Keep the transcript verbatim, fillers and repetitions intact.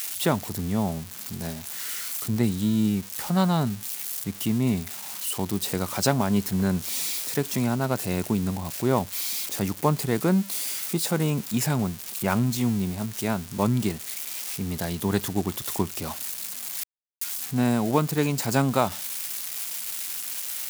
쉽지 않거든요. 네. 근데 이 편안한 느낌이 저도 제가 가장 많이 듣는 트랙 중에 하나가 되고 있는 것 같고요. 자, 육 번 트랙은 피처링 이상훈, 양지웅님이 함께한 먼 길입니다. 이 노래 두 곡을 또 듣고 올게요. 네, 오 번 트랙인 자장가